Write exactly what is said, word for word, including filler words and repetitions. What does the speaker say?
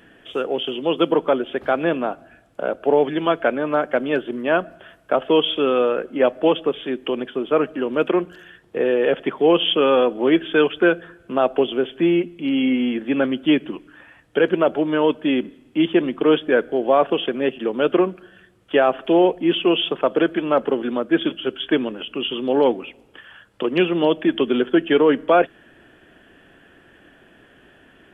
Ο σεισμός δεν προκάλεσε κανένα πρόβλημα, κανένα, καμία ζημιά, καθώς η απόσταση των εξήντα τεσσάρων χιλιόμετρων ευτυχώς βοήθησε ώστε να αποσβεστεί η δυναμική του. Πρέπει να πούμε ότι είχε μικρό εστιακό βάθος εννέα χιλιόμετρων και αυτό ίσως θα πρέπει να προβληματίσει τους επιστήμονες, τους σεισμολόγους. Τονίζουμε ότι τον τελευταίο καιρό υπάρχει